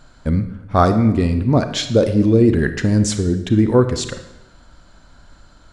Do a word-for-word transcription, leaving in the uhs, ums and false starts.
Haydn gained much that he later transferred to the orchestra.